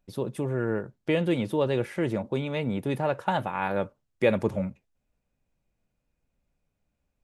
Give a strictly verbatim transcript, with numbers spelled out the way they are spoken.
做就是别人对你做这个事情，会因为你对他的看法变得不同。